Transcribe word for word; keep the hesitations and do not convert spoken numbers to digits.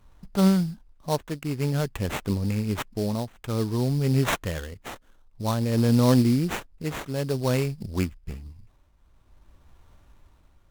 after giving her testimony, is borne off to her room in hysterics, while Eleanor Lees is led away weeping.